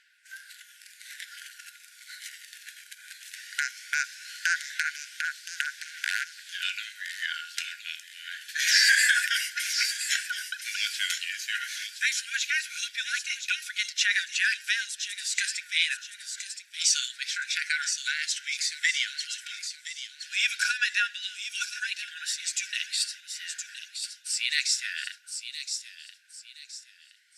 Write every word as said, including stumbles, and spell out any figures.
Thanks so much, guys. We hope you liked it. Don't forget to check out Jack Vale's Disgusting Beta. Also, make sure to check out our last week's videos. We'll be some videos. Leave a comment down below. You what prank you want to see us do next. See us do next. See you next time. See you next time. See you next time.